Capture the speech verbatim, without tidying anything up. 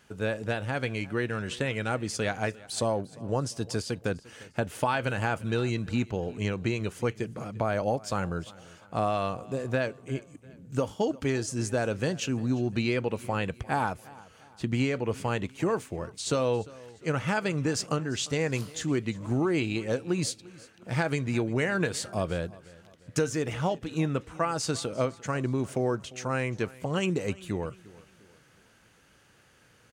that, that having a greater understanding, and obviously I, I saw one statistic that had five and a half million people, you know, being afflicted by, by Alzheimer's. Uh, that, that it, the hope is is that eventually we will be able to find a path to be able to find a cure for it. So, you know, having this understanding to a degree, at least having the awareness of it, does it help in the process of trying to move forward to trying to find a cure?